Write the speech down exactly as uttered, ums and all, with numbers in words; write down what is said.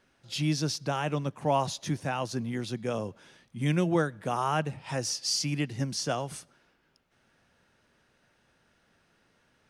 Jesus died on the cross two thousand years ago. You know where God has seated himself?